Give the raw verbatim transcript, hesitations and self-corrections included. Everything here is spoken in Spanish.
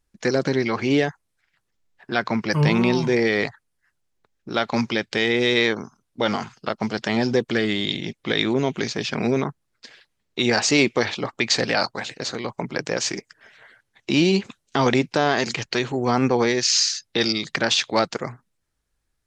de la trilogía, la completé en el Oh, de, la completé, bueno, la completé en el de Play, Play uno, PlayStation uno, y así, pues los pixeleados, pues eso los completé así. Y ahorita el que estoy jugando es el Crash cuatro.